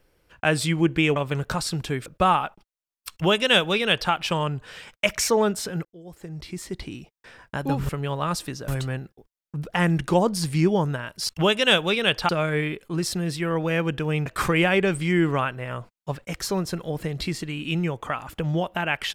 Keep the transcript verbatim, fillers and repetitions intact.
as you would be of and accustomed to. But we're gonna we're gonna touch on excellence and authenticity at the, from your last visit moment, and God's view on that. We're gonna we're gonna touch. So, listeners, you're aware we're doing a creator view right now of excellence and authenticity in your craft and what that actually